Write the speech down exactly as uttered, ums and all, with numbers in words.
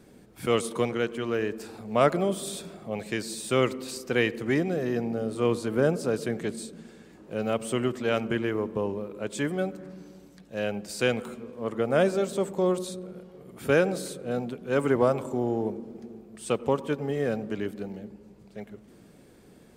First, congratulate Magnus on his third straight win in uh, those events. I think it's an absolutely unbelievable achievement. And thank organizers, of course, fans, and everyone who supported me and believed in me. Thank you.